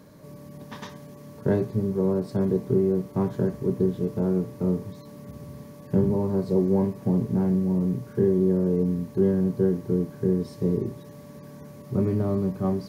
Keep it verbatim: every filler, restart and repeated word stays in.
Craig Kimbrell has signed a three-year contract with the Chicago Cubs. Kimbrell has a one point nine one career E R A and three hundred thirty-three career saves. Let me know in the comments